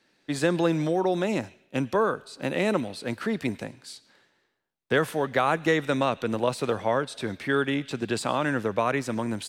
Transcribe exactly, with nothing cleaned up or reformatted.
resembling mortal man and birds and animals and creeping things. Therefore, God gave them up in the lust of their hearts to impurity, to the dishonoring of their bodies among them,